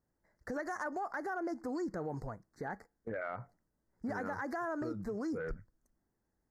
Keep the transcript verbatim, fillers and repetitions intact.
Because I got I want I gotta make the leap at one point, Jack. Yeah. Yeah, yeah. I got I gotta make the leap.